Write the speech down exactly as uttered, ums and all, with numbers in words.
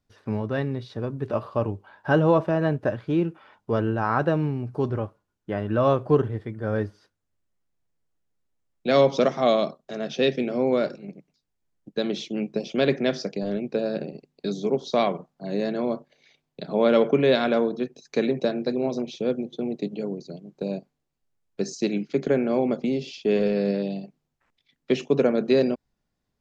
في موضوع إن الشباب بيتأخروا، هل هو فعلا تأخير ولا عدم قدرة؟ يعني اللي هو كره في الجواز. لا، هو بصراحة أنا شايف إن هو أنت مش أنت مش مالك نفسك، يعني أنت الظروف صعبة، يعني هو هو لو كل لو جيت اتكلمت عن تلاقي معظم الشباب نفسهم تتجوز، يعني أنت بس الفكرة إن هو مفيش آه، مفيش قدرة مادية